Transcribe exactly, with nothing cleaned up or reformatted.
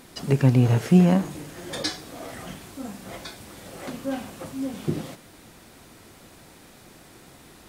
de caligrafía.